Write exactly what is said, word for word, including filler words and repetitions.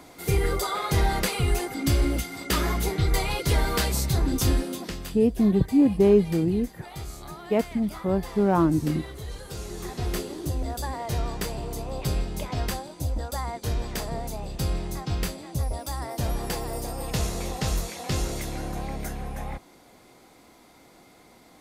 Skating a few days a week, getting her surroundings.